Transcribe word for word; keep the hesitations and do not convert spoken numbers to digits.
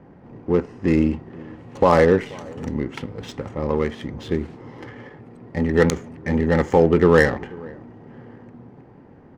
with the pliers. Let me move some of this stuff out of the way so you can see. And you're going to and you're going to fold it around.